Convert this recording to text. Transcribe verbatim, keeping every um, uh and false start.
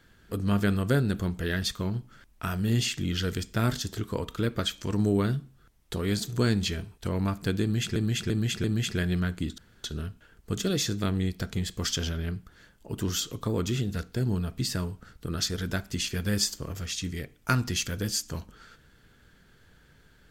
odmawia nowennę pompejańską, a myśli, że wystarczy tylko odklepać formułę, to jest w błędzie. To ma wtedy myśle, myśle, myśle, myślenie magiczne. Podzielę się z Wami takim spostrzeżeniem. Otóż około dziesięć lat temu napisał do naszej redakcji świadectwo, a właściwie antyświadectwo,